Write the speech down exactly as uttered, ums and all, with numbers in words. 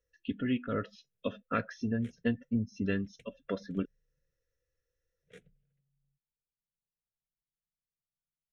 Keep records of accidents and incidents of possible